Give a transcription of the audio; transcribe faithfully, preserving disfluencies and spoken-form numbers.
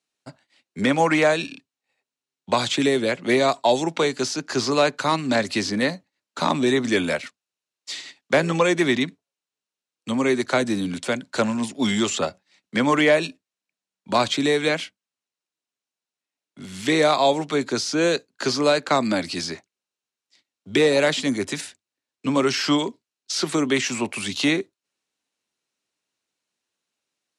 Memorial Bahçelievler veya Avrupa Yakası Kızılay Kan Merkezi'ne kan verebilirler. Ben numarayı da vereyim. Numarayı da kaydedin lütfen. Kanınız uyuyorsa. Memorial Bahçelievler veya Avrupa Yakası Kızılay Kan Merkezi. B R H negatif. Numara şu: sıfır beş otuz iki